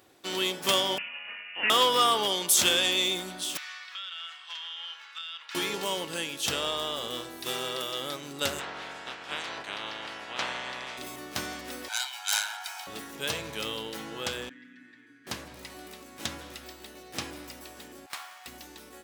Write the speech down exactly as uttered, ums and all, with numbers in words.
We both know that won't change, but I hope that we won't hate each other and let the pain go away. The pain go away.